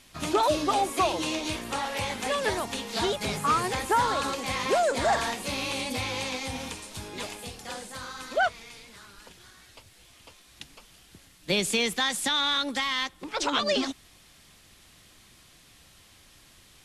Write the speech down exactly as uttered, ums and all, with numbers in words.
Go, go, go. No, no, no. Keep on going. Woo, look. This is the song that... Charlie!